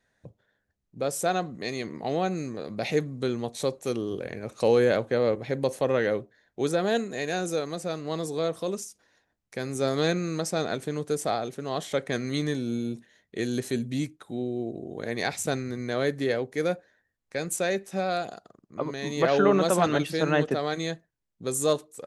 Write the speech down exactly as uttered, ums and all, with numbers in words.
بس انا يعني عموما بحب الماتشات ال- يعني القويه او كده، بحب اتفرج قوي. وزمان يعني انا زي مثلا وانا صغير خالص، كان زمان مثلا ألفين وتسعة ألفين وعشرة كان مين ال- اللي في البيك ويعني احسن النوادي او كده. كان ساعتها م- يعني او برشلونة طبعا، مثلا مانشستر يونايتد. ألفين وتمانية بالظبط.